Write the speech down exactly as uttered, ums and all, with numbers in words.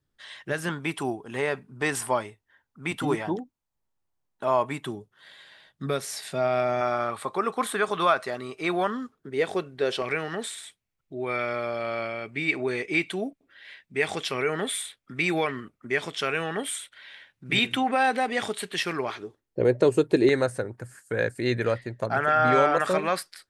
لازم بي اتنين اللي هي بيز فاي، بي بي اتنين يعني. اتنين. اه بي اتنين. بس ف... فكل كورس بياخد وقت يعني. إيه وان بياخد شهرين ونص، و بي و إيه تو بياخد شهرين ونص، بي ون بياخد شهرين ونص، بي مم. اتنين بقى ده بياخد ست شهور لوحده. طب انت وصلت لايه مثلا؟ انت في في ايه دلوقتي؟ انت عديت البي واحد انا انا مثلا؟ خلصت.